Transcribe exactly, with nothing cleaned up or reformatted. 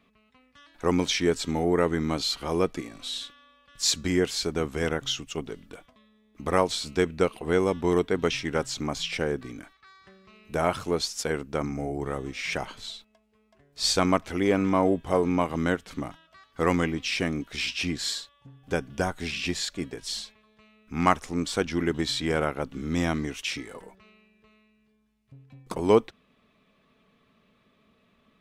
რომელშიაც მოურავი მას ღალატიანს, ცბიერსა და ვერაკს უწოდებდა. ბრალს დებდა ყველა ბოროტებაში, რაც მას ჩაედინა და ახლას წერდა მოურავი შაჰს. სამართლიანმა უფალმა ღმერთმა, რომელიც შენ გსჯის და დაგსჯის კიდეც, მართლმსაჯულების იარაღად მე ამირჩიაო. კლოდ